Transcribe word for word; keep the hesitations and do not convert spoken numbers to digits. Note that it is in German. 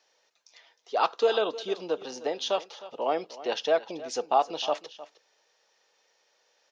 Die aktuelle rotierende Präsidentschaft räumt der Stärkung dieser Partnerschaft